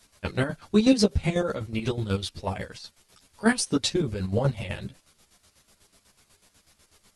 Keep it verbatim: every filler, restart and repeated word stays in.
We use a pair of needle nose pliers. Grasp the tube in one hand